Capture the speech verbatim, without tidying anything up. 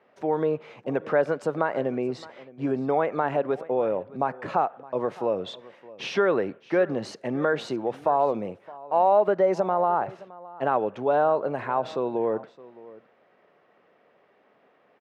for me in the presence of my enemies. You anoint my head with oil. My cup overflows. Surely goodness and mercy will follow me all the days of my life, and I will dwell in the house of the Lord